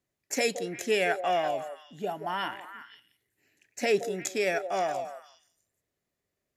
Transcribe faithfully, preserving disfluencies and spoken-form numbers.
taking care of your mind, taking care of